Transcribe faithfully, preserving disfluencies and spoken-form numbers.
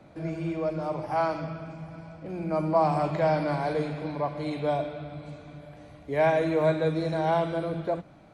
والأرحام إن الله كان عليكم رقيبا. يا أيها الذين آمنوا اتقوا